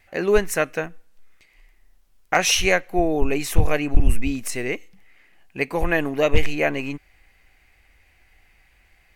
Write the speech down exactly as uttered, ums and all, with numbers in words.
Helduentzat, Asiako leizorrari buruz bi hitz ere, Lekornen udaberrian egin